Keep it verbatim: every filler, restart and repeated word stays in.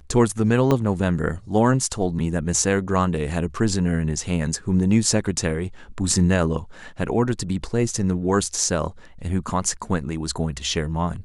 Towards the middle of November, Lawrence told me that Messer Grande had a prisoner in his hands whom the new secretary, Businello, had ordered to be placed in the worst cell and who consequently was going to share mine.